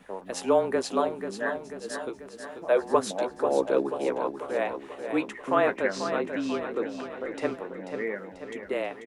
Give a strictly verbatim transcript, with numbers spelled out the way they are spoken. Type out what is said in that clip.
As long as life as hope, thou rustic God, O hear our prayer. Great Priapus, I thee invoke, temper, temper, to dare.